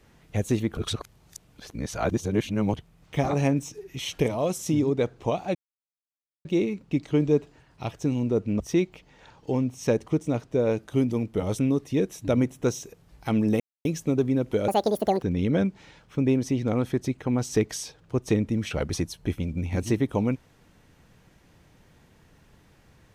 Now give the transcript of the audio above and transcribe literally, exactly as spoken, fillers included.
Herzlich willkommen. Karl-Heinz Strauß, C E O der POR A G, gegründet achtzehnhundertneunzig und seit kurz nach der Gründung börsennotiert, damit das am längsten an der Wiener Börse gelistete Unternehmen, von dem sich neunundvierzig Komma sechs Prozent im Streubesitz befinden. Herzlich willkommen.